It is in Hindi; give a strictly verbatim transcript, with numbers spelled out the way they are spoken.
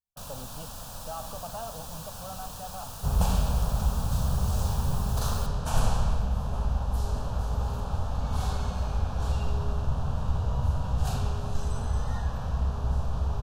करी थी। क्या आपको पता है उनका पूरा नाम क्या था?